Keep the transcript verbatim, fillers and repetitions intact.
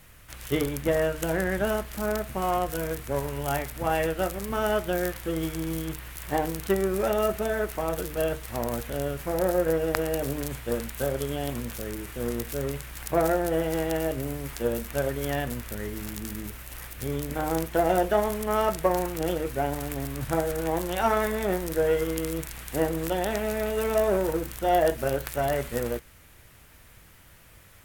She gathered up her father's gold like white of a mother's sea, and two of her father's best horses for him stood thirty and three, three, three. For him stood thirty and three. He mounted on a bony brown and her on the iron gray, and there the road side by side till